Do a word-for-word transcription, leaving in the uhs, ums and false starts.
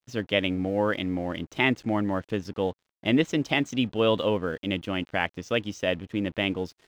are getting more and more intense, more and more physical. And this intensity boiled over in a joint practice, like you said, between the Bengals